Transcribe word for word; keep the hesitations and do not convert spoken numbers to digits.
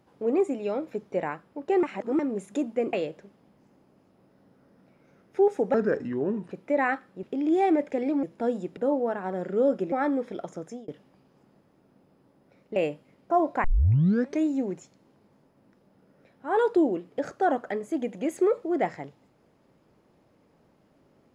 ونزل يوم في الترعة وكان أحد ممس جدا آياته. فوفو بدأ يوم في الترعة اللي ياما تكلمه الطيب دور على الراجل وعنه في الأساطير. لا قوقع كيودي على طول اخترق أنسجة جسمه ودخل.